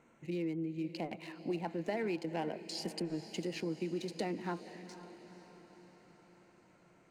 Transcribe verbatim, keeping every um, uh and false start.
review in the U K. We have a very developed system of judicial review. We just don't have